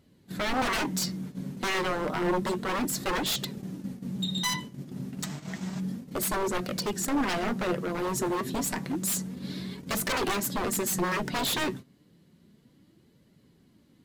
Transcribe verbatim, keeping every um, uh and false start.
for a minute, and it'll um, beep when it's finished. It seems like it takes a while, but it really is only a few seconds. It's going to ask you, is this an eye patient?